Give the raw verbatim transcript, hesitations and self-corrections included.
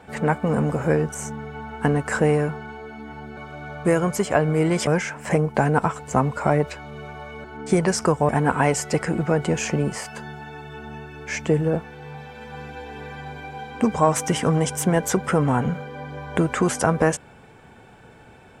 Knacken im Gehölz, eine Krähe. Während sich allmählich fängt deine Achtsamkeit. Jedes Geräusch eine Eisdecke über dir schließt. Stille. Du brauchst dich um nichts mehr zu kümmern. Du tust am besten